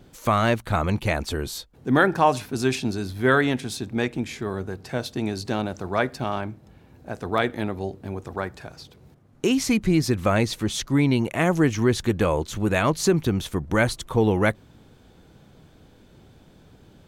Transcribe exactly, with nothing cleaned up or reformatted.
Five common cancers. The American College of Physicians is very interested in making sure that testing is done at the right time, at the right interval, and with the right test. A C P's advice for screening average-risk adults without symptoms for breast colorectal